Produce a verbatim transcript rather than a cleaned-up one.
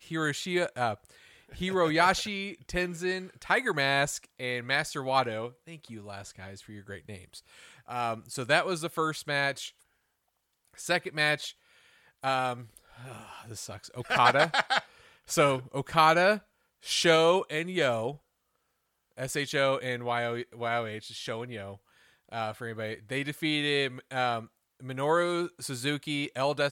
Hiroshi, uh, Hiroyashi Tenzin, Tiger Mask, and Master Wato. Thank you, last guys, for your great names. Um, so that was the first match. Second match, um, oh, this sucks. Okada. So Okada, Sho, and Yo, S H O and Y O H, Sho and Yo, uh, for anybody. They defeated um, Minoru Suzuki, El